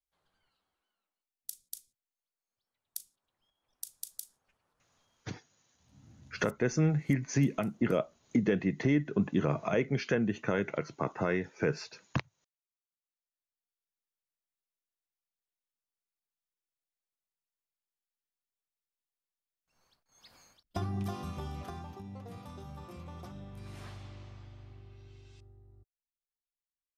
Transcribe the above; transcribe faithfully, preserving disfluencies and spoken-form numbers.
Stattdessen hielt sie an ihrer Identität und ihrer Eigenständigkeit als Partei fest.